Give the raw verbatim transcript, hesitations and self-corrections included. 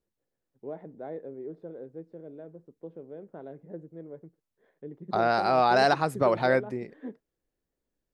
واحد عاي... بيقول شغل... ازاي تشغل لعبة ستاشر رام على جهاز اتنين رام. الكيسة اه بتولع، آه، على الآلة تخيل حاسبة الكيسة والحاجات بتولع. دي.